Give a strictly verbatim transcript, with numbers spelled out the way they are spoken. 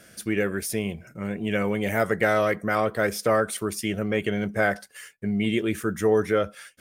we'd ever seen. Uh, you know, when you have a guy like Malachi Starks, we're seeing him making an impact immediately for Georgia.